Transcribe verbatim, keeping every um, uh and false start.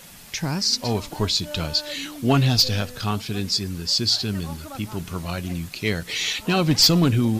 Trust? Oh, of course it does. One has to have confidence in the system and the people providing you care. Now, if it's someone who